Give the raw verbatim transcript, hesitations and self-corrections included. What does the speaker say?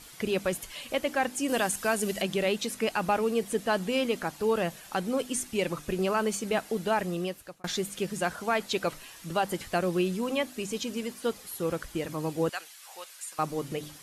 Крепость. Эта картина рассказывает о героической обороне цитадели, которая одной из первых приняла на себя удар немецко-фашистских захватчиков двадцать второго июня тысяча девятьсот сорок первого года. Вход свободный.